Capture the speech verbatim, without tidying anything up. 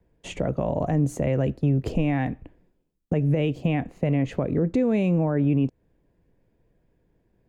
struggle and say like, you can't, like they can't finish what you're doing, or you need